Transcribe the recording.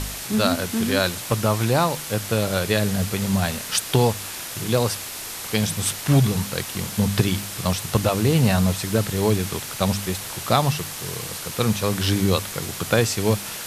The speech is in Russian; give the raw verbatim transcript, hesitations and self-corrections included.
Да, mm-hmm. эту реальность. Подавлял это реальное понимание, что являлось, конечно, спудом таким внутри, потому что подавление, оно всегда приводит вот к тому, что есть такой камушек, с которым человек живет, как бы пытаясь его